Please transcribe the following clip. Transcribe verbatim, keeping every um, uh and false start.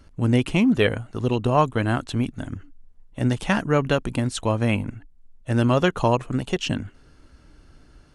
When they came there, the little dog ran out to meet them, and the cat rubbed up against Gauvain, and the mother called from the kitchen,